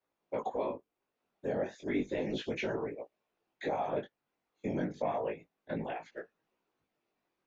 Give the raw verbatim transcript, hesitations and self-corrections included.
a quote, "There are three things which are real: God, human folly, and laughter."